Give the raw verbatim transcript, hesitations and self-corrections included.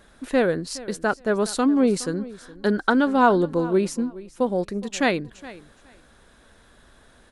inference is that there was some reason, an unavowable reason, for halting the train.